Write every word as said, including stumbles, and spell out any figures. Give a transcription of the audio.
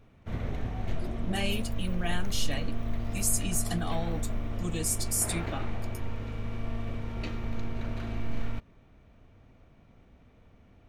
Made in round shape, this is an old Buddhist stupa.